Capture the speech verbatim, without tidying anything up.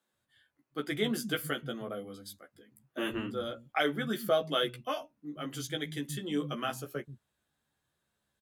But the game is different than what I was expecting. And mm-hmm. uh, I really felt like, oh, I'm just going to continue a Mass Effect